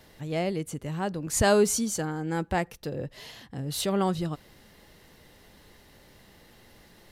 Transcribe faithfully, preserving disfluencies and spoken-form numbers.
et cetera. Donc ça aussi, ça a un impact euh, sur l'environnement.